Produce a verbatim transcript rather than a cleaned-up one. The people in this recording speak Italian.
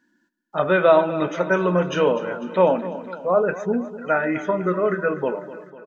Aveva un fratello maggiore, Antonio, il quale fu tra i fondatori del Bologna.